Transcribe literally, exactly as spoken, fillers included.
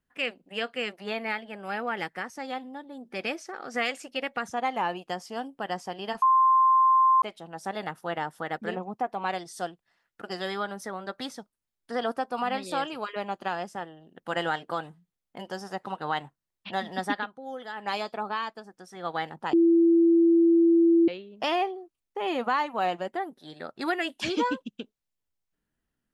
que vio que viene alguien nuevo a la casa y a él no le interesa. O sea, él si quiere pasar a la habitación para salir a f- techos, no salen afuera, afuera, pero les gusta tomar el sol, porque yo vivo en un segundo piso. Entonces les gusta tomar el Ay, sol y eso. vuelven otra vez al, por el balcón. Entonces es como que bueno, no, no sacan pulgas, no hay otros gatos, entonces digo, bueno, está bien. Ahí. Él se va y vuelve, tranquilo. Y bueno, y Kira